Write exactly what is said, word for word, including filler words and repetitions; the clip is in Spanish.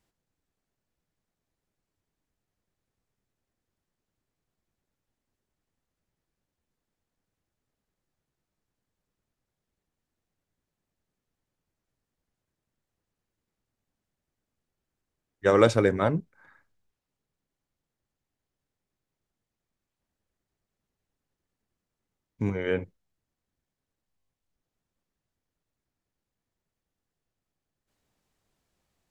¿Y hablas alemán? Muy bien.